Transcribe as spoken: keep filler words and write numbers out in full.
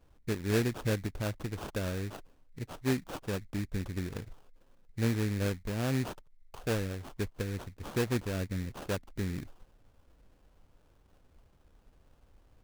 It reared its head to talk to the stars, its roots struck deep into the earth, mingling their bronze coils with those of the silver dragon that slept beneath.